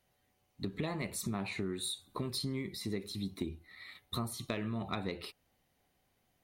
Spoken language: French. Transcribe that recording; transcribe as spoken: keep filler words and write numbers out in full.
The Planet Smashers continue ses activités, principalement avec '.